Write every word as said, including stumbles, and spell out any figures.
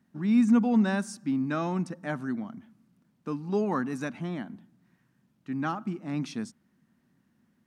reasonableness be known to everyone. The Lord is at hand. Do not be anxious.